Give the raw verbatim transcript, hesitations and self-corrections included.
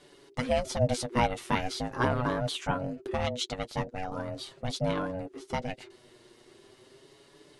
The handsome, dissipated face of Arnold Armstrong purged of its ugly lines was now only pathetic.